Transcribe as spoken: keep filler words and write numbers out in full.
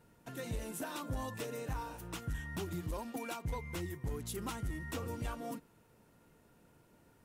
Teyenza mwogerera buli lwombulako beyibo kimanyi ntolumya muntu